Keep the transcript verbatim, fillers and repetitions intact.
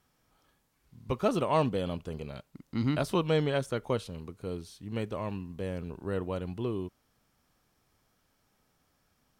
Because of the armband, I'm thinking that. Mm-hmm. That's what made me ask that question, because you made the armband red, white, and blue.